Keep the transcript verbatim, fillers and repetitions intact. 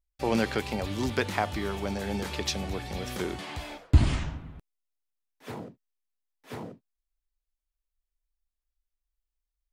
when they're cooking, a little bit happier when they're in their kitchen and working with food.